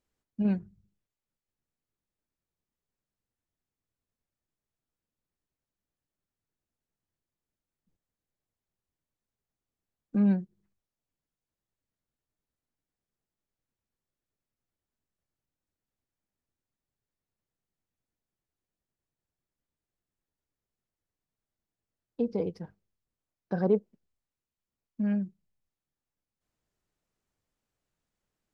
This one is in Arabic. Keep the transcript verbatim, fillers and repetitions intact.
مم. مم. ايه ده؟ ايه ده؟ ده غريب. مم.